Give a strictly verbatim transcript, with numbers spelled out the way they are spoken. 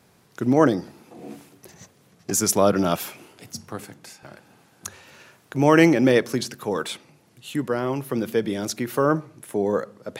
Good morning. Is this loud enough? It's perfect. All right. Good morning, and may it please the court. Hugh Brown from the Fabianski firm for